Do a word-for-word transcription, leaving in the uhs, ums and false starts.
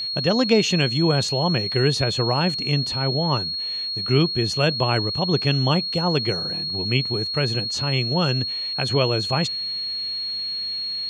A delegation of U S lawmakers has arrived in Taiwan. The group is led by Republican Mike Gallagher and will meet with President Tsai Ing-wen as well as Vice